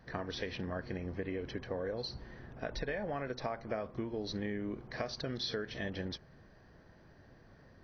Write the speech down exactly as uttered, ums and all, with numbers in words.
conversation marketing video tutorials. Uh, today I wanted to talk about Google's new custom search engines.